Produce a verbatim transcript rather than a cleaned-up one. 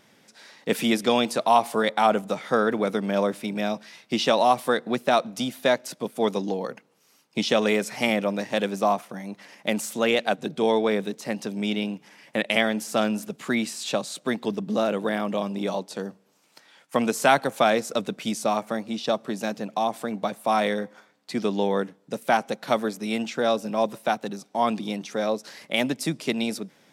If he is going to offer it out of the herd, whether male or female, he shall offer it without defect before the Lord. He shall lay his hand on the head of his offering and slay it at the doorway of the tent of meeting, and Aaron's sons, the priests, shall sprinkle the blood around on the altar. From the sacrifice of the peace offering, he shall present an offering by fire to the Lord, the fat that covers the entrails and all the fat that is on the entrails, and the two kidneys with